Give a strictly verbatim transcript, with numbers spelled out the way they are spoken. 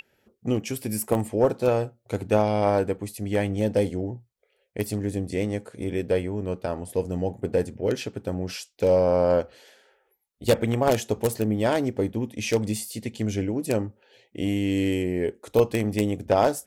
ну, чувство дискомфорта, когда, допустим, я не даю этим людям денег или даю, но там условно мог бы дать больше, потому что я понимаю, что после меня они пойдут еще к десяти таким же людям, и кто-то им денег даст,